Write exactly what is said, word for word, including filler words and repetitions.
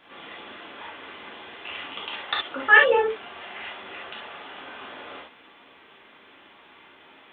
Go find him.